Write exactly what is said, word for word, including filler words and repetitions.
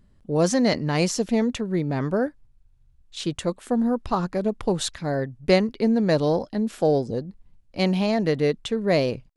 Wasn't it nice of him to remember? She took from her pocket a postcard bent in the middle and folded, and handed it to Ray.